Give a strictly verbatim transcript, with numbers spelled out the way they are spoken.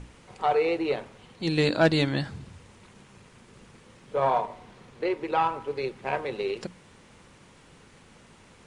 или ареме.